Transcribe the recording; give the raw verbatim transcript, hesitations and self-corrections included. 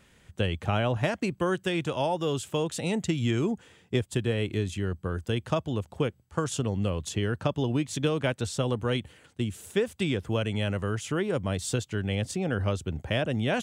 Kyle, happy birthday to all those folks and to you if today is your birthday. Couple of quick personal notes here. A couple of weeks ago, got to celebrate the fiftieth wedding anniversary of my sister Nancy and her husband Pat, and yesterday